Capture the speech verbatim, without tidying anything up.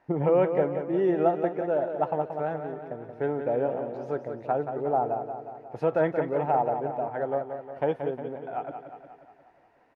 اللي هو كان في لقطة كده لأحمد فهمي، كان في فيلم تقريبا أو مسلسل، كان مش عارف بيقول على، بس هو تقريبا كان بيقولها على بنت أو حاجة، اللي هو خايف من